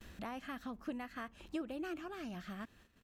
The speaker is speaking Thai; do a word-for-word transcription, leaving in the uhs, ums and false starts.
ได้ค่ะขอบคุณนะคะอยู่ได้นานเท่าไหร่อะคะ